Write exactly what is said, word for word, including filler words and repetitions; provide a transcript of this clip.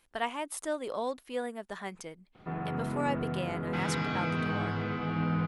but I had still the old feeling of the hunted, and before I began, I asked about the door.